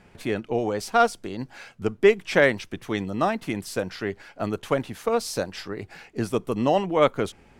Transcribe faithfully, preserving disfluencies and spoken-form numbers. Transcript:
and always has been. The big change between the nineteenth century and the twenty-first century is that the non-workers